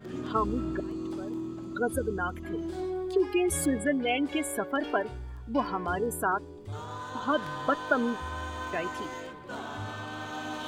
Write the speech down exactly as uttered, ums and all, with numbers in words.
हम गाइड पर गजबनाक थे क्योंकि स्विट्जरलैंड के सफर पर वो हमारे साथ बहुत बदतमीज गई थी।